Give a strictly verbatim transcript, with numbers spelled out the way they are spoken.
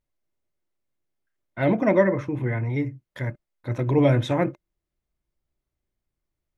انا ممكن اجرب اشوفه يعني ايه ك... كتجربه يعني بصراحه.